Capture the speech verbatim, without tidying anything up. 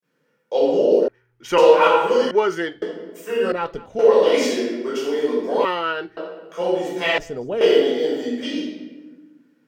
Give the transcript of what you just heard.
award. So I really wasn't figuring out the correlation between LeBron, Kobe's passing away, and the M V P.